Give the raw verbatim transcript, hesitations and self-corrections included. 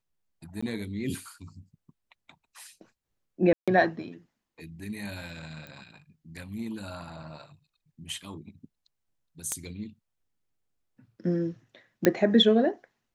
الدنيا جميلة. جميلة قد ايه؟ الدنيا جميلة، مش قوي بس جميلة. مم. بتحب شغلك؟